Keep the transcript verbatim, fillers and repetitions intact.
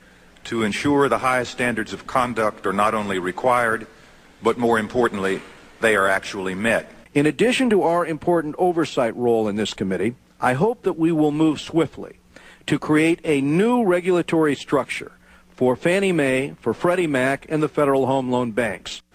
To ensure the highest standards of conduct are not only required, but more importantly, they are actually met. In addition to our important oversight role in this committee, I hope that we will move swiftly to create a new regulatory structure for Fannie Mae, for Freddie Mac, and the Federal Home Loan Banks.